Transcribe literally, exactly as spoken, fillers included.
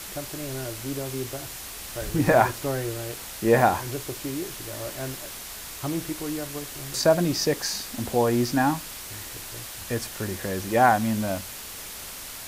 company and a V W bus. Right, yeah. The story, right? Yeah. And just a few years ago. And how many people you have working? seventy-six employees now. It's pretty crazy. Yeah, I mean, the